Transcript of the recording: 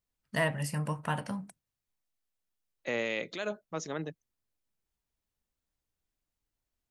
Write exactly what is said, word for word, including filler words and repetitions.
La depresión postparto. Eh, claro, básicamente.